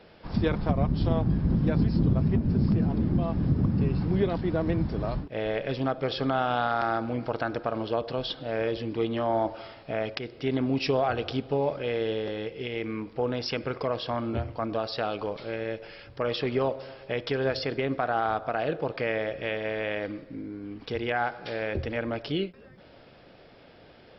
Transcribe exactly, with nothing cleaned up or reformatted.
Certa roccia e has visto, la gente se anima muy rápidamente. ¿La? Eh, es una persona muy importante para nosotros, eh, es un dueño eh, que tiene mucho al equipo eh, y pone siempre el corazón cuando hace algo. Eh, por eso yo eh, quiero decir bien para, para él, porque eh, quería eh, tenerme aquí.